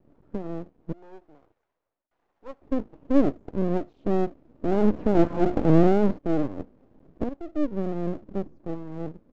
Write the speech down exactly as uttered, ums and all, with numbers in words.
to movement. What's the pace in which she runs through life and moves through life? Both of these women describe